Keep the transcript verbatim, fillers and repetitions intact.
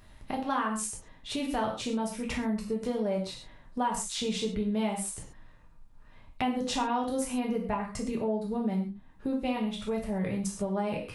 At last she felt she must return to the village, lest she should be missed. And the child was handed back to the old woman, who vanished with her into the lake.